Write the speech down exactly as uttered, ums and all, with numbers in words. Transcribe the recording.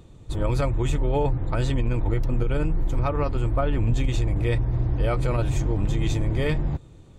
지금 영상 보시고 관심 있는 고객분들은 좀 하루라도 좀 빨리 움직이시는 게, 예약 전화 주시고 움직이시는 게